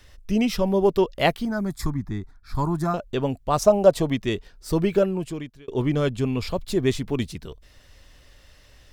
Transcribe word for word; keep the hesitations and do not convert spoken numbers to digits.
তিনি সম্ভবত একই নামের ছবিতে সরোজা এবং পাসাঙ্গা ছবিতে সোবিকান্নু চরিত্রে অভিনয়ের জন্য সবচেয়ে বেশি পরিচিত।